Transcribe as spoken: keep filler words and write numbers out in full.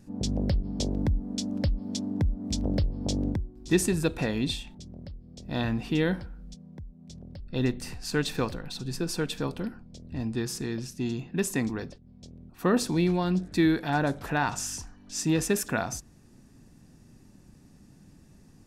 This is the page, and here edit search filter. So this is search filter, and this is the listing grid. First, we want to add a class, C S S class.